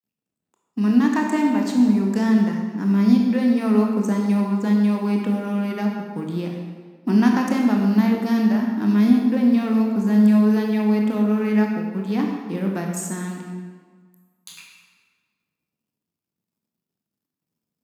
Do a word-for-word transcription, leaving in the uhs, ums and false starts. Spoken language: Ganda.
Munnakatemba ki mu Uganda amanyiddwa ennyo olw'okuzannya obuzannyo obwetooloolera ku kulya? Munnakatemba Munnayuganda amanyiddwa ennyo olw'okuzannya obuzannyo obwetooloolera ku kulya ye Robert Sandi.